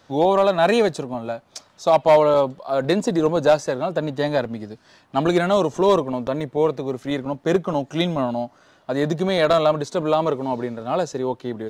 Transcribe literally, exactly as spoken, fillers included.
ஓவராலாக நிறைய வச்சுருக்கோம்ல. ஸோ அப்போ அவ்வளோ டென்சிட்டி ரொம்ப ஜாஸ்தியாக இருக்கனால தண்ணி தேங்க ஆரம்பிக்குது. நம்மளுக்கு என்னென்னா ஒரு ஃப்ளோ இருக்கணும், தண்ணி போகிறதுக்கு ஒரு ஃப்ரீ இருக்கணும், பெருக்கணும், க்ளீன் பண்ணணும், அது எதுக்குமே இடம் இல்லாமல் டிஸ்டர்ப் இல்லாமல் இருக்கணும் அப்படின்றனால சரி ஓகே இப்படி